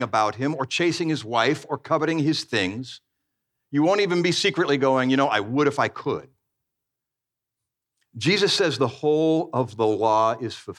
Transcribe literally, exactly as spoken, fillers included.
about him or chasing his wife or coveting his things. You won't even be secretly going, you know, I would if I could. Jesus says the whole of the law is fulfilled.